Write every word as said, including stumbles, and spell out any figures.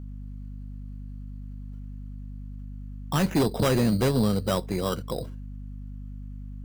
I feel quite ambivalent about the article.